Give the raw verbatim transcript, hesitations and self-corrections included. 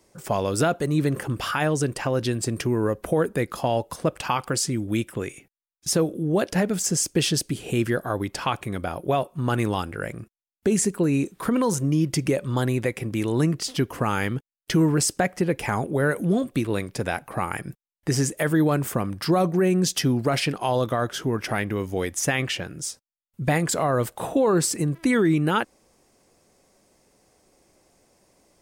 follows up and even compiles intelligence into a report they call Kleptocracy Weekly. So what type of suspicious behavior are we talking about? Well, money laundering. Basically, criminals need to get money that can be linked to crime to a respected account where it won't be linked to that crime. This is everyone from drug rings to Russian oligarchs who are trying to avoid sanctions. Banks are, of course, in theory, not